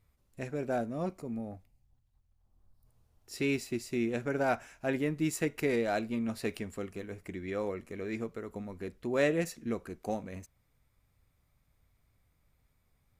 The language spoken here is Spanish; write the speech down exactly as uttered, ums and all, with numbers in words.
Es verdad, ¿no? Como... Sí, sí, sí, es verdad. Alguien dice que alguien, no sé quién fue el que lo escribió o el que lo dijo, pero como que tú eres lo que comes.